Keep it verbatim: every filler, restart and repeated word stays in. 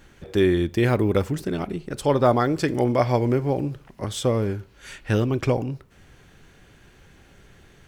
Det, det har du da fuldstændig ret i. Jeg tror, at der er mange ting, hvor man bare hopper med på vognen, og så øh, hader man klovnen.